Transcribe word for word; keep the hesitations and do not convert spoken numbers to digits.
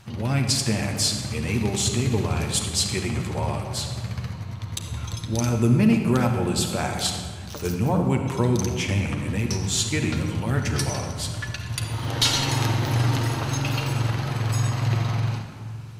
Wide stance enables stabilized skidding of logs. While the Mini Grapple is fast, the Norwood Probe chain enables skidding of larger logs.